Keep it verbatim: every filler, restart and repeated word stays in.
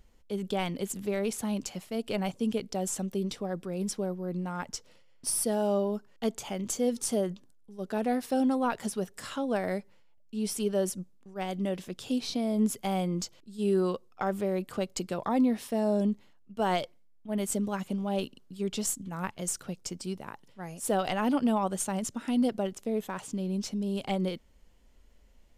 again, it's very scientific, and I think it does something to our brains where we're not so attentive to look at our phone a lot, because with color, you see those red notifications and you are very quick to go on your phone, but when it's in black and white, you're just not as quick to do that. Right. So, and I don't know all the science behind it, but it's very fascinating to me, and it